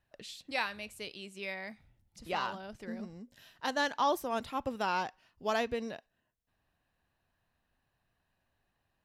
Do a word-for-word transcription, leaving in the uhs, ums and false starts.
Yeah, it makes it easier to yeah. follow through. Mm-hmm. And then also on top of that, what I've been